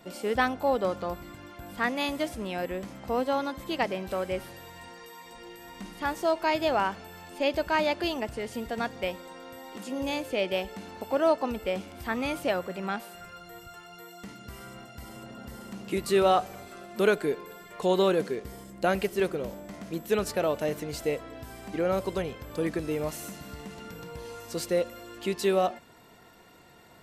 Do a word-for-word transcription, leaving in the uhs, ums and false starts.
集団行動とさんねん女子による向上の月が伝統です。三層会では生徒会役員が中心となっていち、にねん生で心を込めてさんねん生を送ります。宮中は努力、行動力、団結力のみっつの力を大切にしていろんなことに取り組んでいます。そして宮中は